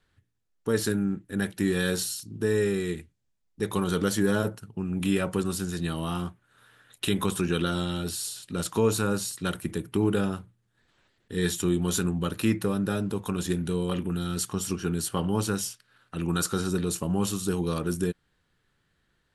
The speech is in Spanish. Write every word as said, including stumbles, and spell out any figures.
Pues en, en actividades de, de conocer la ciudad, un guía pues nos enseñaba quién construyó las, las cosas, la arquitectura. Eh, estuvimos en un barquito andando, conociendo algunas construcciones famosas, algunas casas de los famosos, de jugadores de